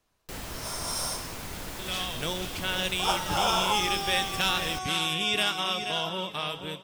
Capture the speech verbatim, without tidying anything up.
نوکری پیر به تعبیر ابا